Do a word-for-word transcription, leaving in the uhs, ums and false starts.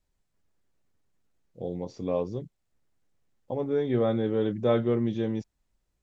olması lazım. Ama dediğim gibi hani böyle bir daha görmeyeceğim